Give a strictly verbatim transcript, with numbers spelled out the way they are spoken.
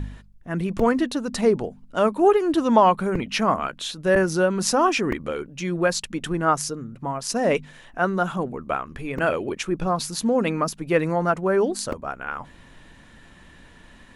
And he pointed to the table. "According to the Marconi chart, there's a Messagerie boat due west between us and Marseille, and the homeward-bound P and O, which we passed this morning, must be getting on that way also by now."